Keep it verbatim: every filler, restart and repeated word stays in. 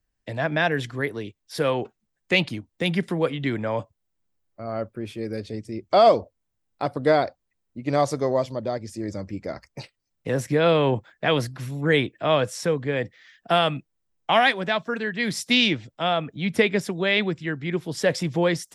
And that matters greatly. So thank you. Thank you for what you do, Noah. Uh, I appreciate that, J T. Oh, I forgot. You can also go watch my docuseries on Peacock. Let's go. That was great. Oh, it's so good. Um, all right. Without further ado, Steve, um, you take us away with your beautiful, sexy voice.